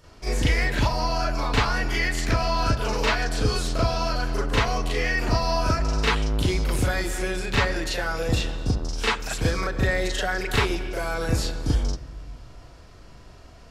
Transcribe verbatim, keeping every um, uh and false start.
It's getting hard, my mind gets scarred, don't know where to start, with broken heart. Keeping faith is a daily challenge. I spend my days trying to keep balance.